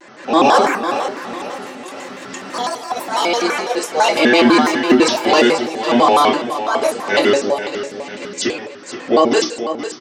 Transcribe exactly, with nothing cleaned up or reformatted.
Well, this, well, this.